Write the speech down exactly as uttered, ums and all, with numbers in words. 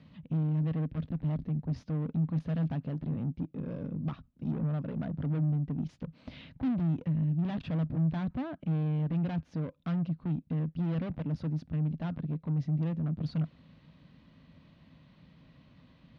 e avere le porte aperte in, questo, in questa realtà che altrimenti eh, bah, io non avrei mai probabilmente visto. Quindi eh, vi lascio alla puntata e ringrazio anche qui eh, Piero per la sua disponibilità, perché come sentirete è una persona